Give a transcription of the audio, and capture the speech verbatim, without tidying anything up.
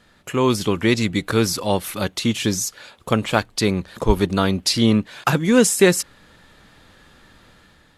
closed already because of uh, teachers contracting COVID nineteen. Have you assessed